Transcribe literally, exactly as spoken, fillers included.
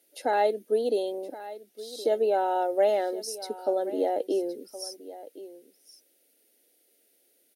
tried breeding, tried breeding Cheviot rams Cheviot to Columbia ewes.